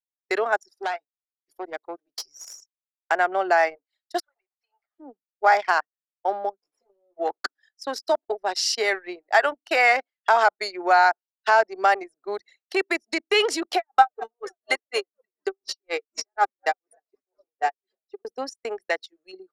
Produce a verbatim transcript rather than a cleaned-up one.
They don't have to fly before they're called witches. And I'm not lying. Just hmm, why her? Almost work. So stop oversharing. I don't care how happy you are, how the man is good. Keep it. The things you care about the most, let's say, don't share. It's not that. That. Because those things that you really